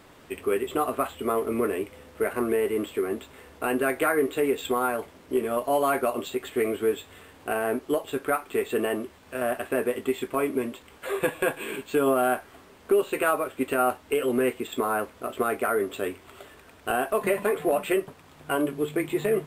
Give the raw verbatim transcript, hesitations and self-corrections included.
quid. It's not a vast amount of money for a handmade instrument, and I guarantee a smile. You know, all I got on six strings was um, lots of practice and then uh, a fair bit of disappointment. So uh, go Cigar Box Guitar, it'll make you smile, that's my guarantee. Uh, okay, thanks for watching, and we'll speak to you soon.